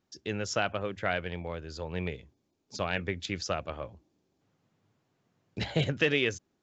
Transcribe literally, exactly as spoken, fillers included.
in the Slapaho tribe anymore. There's only me. So I'm Big Chief Slapaho. Anthony is